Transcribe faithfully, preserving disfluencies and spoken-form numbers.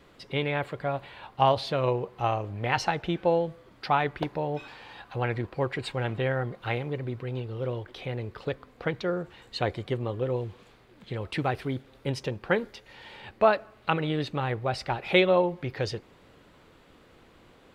in Africa. Also uh, Maasai people, tribe people. I want to do portraits when I'm there. I am going to be bringing a little Canon Click printer so I could give them a little, you know, two by three instant print. But I'm going to use my Westcott Halo because it